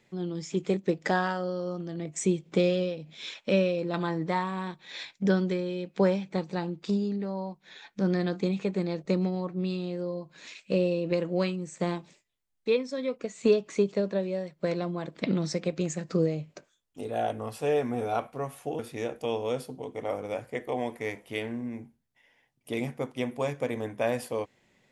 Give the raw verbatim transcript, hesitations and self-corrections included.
donde no existe el pecado, donde no existe eh, la maldad, donde puedes estar tranquilo, donde no tienes que tener temor, miedo, eh, vergüenza. Pienso yo que sí existe otra vida después de la muerte. No sé qué piensas tú de esto. Mira, no sé, me da profundidad todo eso, porque la verdad es que como que quién, quién, espe- quién puede experimentar eso.